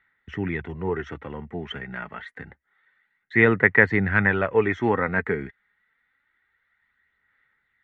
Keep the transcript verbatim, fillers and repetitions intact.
suljetun nuorisotalon puuseinää vasten. Sieltä käsin hänellä oli suora näköyhteys.